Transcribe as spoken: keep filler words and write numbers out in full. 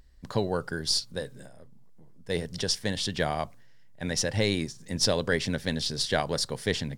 coworkers that uh, they had just finished a job, and they said, hey, in celebration to finish this job, let's go fishing